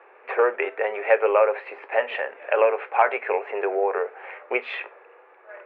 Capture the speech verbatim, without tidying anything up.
turbid and you have a lot of suspension, a lot of particles in the water, which